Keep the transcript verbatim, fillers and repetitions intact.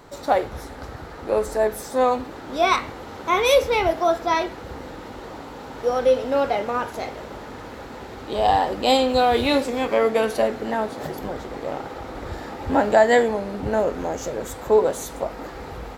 types. Ghost types, so... Yeah, and his favorite ghost type, you already know that Mark said. Yeah, Gengar used to be my favorite ghost type, but now it's Marshall. Come on guys, everyone knows Marshall is cool as fuck.